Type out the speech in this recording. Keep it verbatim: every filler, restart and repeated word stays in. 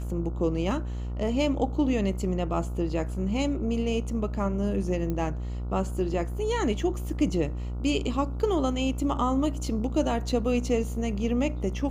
bu konuya. Hem okul yönetimine bastıracaksın, hem Milli Eğitim Bakanlığı üzerinden bastıracaksın. Yani çok sıkıcı. Bir hakkın olan eğitimi almak için bu kadar çaba içerisine girmek de çok